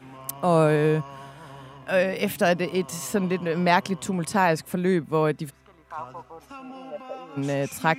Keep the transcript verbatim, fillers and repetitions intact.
Og øh, øh, efter et, et sådan lidt mærkeligt tumultarisk forløb, hvor de øh, trak